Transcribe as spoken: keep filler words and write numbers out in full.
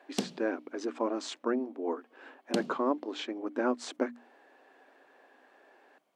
every step as if on a springboard and accomplishing without spec.